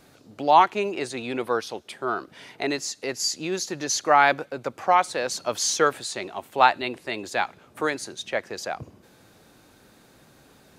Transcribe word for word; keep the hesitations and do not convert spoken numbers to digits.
Blocking is a universal term, and it's, it's used to describe the process of surfacing, of flattening things out. For instance, check this out.